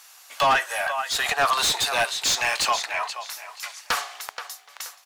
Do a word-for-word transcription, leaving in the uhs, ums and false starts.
Bite there. So you can have a listen to that snare top now.